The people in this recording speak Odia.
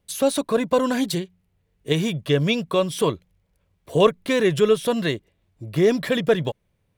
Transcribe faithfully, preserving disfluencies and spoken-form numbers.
ବିଶ୍ୱାସ କରିପାରୁ ନାହିଁ ଯେ ଏହି ଗେମିଂ କନସୋଲ୍ ଫୋର୍ କେ ରିଜୋଲ୍ୟୁସନ୍‌ରେ ଗେମ୍ ଖେଳିପାରିବ।